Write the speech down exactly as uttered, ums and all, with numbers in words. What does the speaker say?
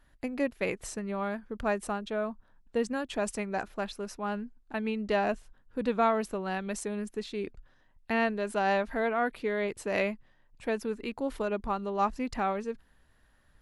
"In good faith, Señor," replied Sancho. "There's no trusting that fleshless one, I mean Death, who devours the lamb as soon as the sheep, and, as I have heard our curate say, treads with equal foot upon the lofty towers of